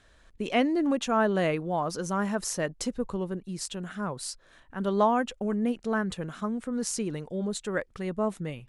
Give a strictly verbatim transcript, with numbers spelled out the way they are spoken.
The end in which I lay was, as I have said, typical of an Eastern house, and a large ornate lantern hung from the ceiling almost directly above me.